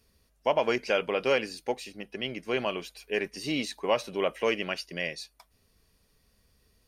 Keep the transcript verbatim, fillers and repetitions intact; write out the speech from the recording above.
Vabavõitlejal pole tõelises boksis mitte mingit võimalust, eriti siis, kui vastu tuleb Floydi masti mees.